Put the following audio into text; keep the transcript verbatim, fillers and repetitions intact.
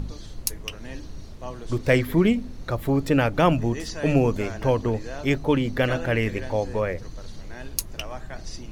Rutaifuri kafuti na gambut umuthi tondu ikuringana kari thikongoe.